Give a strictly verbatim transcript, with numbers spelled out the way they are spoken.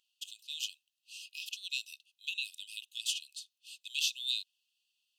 Conclusion. After it ended, many of them had questions. The missionary